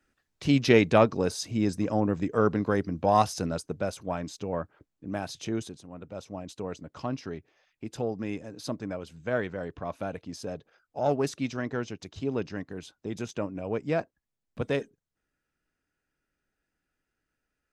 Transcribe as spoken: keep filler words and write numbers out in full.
T J Douglas. He is the owner of the Urban Grape in Boston. That's the best wine store in Massachusetts and one of the best wine stores in the country. He told me something that was very, very prophetic. He said, all whiskey drinkers or tequila drinkers, they just don't know it yet, but they,